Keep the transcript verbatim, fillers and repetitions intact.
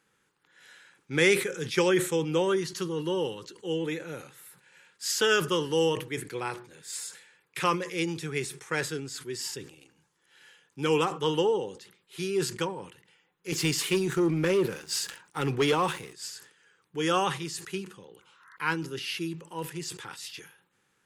Make a joyful noise to the Lord, all the earth. Serve the Lord with gladness. Come into his presence with singing. Know that the Lord, he is God. It is he who made us, and we are his. We are his people and the sheep of his pasture.